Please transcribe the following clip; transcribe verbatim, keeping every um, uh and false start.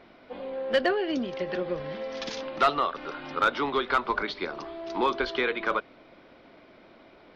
Da dove venite, Drogone? Dal nord. Raggiungo il campo cristiano. Molte schiere di cavalieri.